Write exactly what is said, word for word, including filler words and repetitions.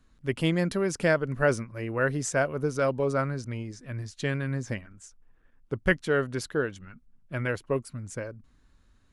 They came into his cabin presently, where he sat with his elbows on his knees and his chin in his hands, the picture of discouragement, and their spokesman said,